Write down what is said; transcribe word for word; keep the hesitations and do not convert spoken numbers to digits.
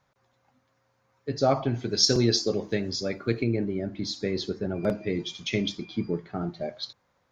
It's often for the silliest little things like clicking in the empty space within a web page to change the keyboard context.